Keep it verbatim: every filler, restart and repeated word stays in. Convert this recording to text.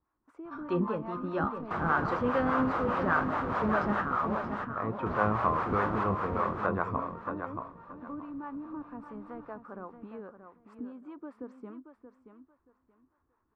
点点滴滴哦，啊，首先跟处长先问声好。哎，主持人好，各位听众朋友，大家好，大家好。